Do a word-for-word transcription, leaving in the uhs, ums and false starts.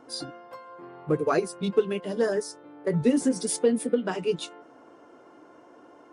But wise people may tell us that this is dispensable baggage.